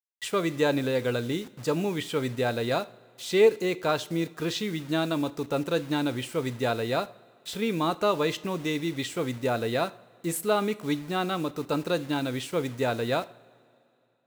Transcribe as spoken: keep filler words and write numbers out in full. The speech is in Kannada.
ವಿಶ್ವವಿದ್ಯಾನಿಲಯಗಳಲ್ಲಿ ಜಮ್ಮು ವಿಶ್ವವಿದ್ಯಾಲಯ, ಶೇರ್ ಎ ಕಾಶ್ಮೀರ್ ಕೃಷಿ ವಿಜ್ಞಾನ ಮತ್ತು ತಂತ್ರಜ್ಞಾನ ವಿಶ್ವವಿದ್ಯಾಲಯ, ಶ್ರೀ ಮಾತಾ ವೈಷ್ಣೋ ದೇವಿ ವಿಶ್ವವಿದ್ಯಾಲಯ, ಇಸ್ಲಾಮಿಕ್ ವಿಜ್ಞಾನ ಮತ್ತು ತಂತ್ರಜ್ಞಾನ ವಿಶ್ವವಿದ್ಯಾಲಯ,